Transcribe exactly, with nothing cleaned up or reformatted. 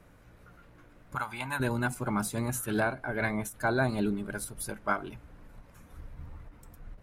Proviene de una formación estelar a gran escala en el universo observable.